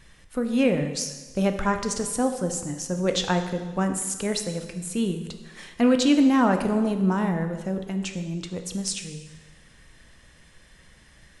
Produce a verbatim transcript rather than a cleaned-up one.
For years, they had practiced a selflessness of which I could once scarcely have conceived, and which even now I could only admire without entering into its mystery.